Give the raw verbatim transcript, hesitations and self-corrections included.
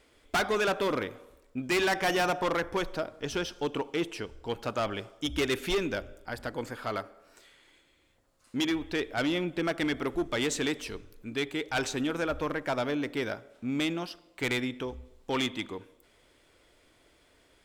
Paco de la Torre, de la callada por respuesta, eso es otro hecho constatable, y que defienda a esta concejala. Mire usted, había un tema que me preocupa y es el hecho de que al señor de la Torre cada vez le queda menos crédito político.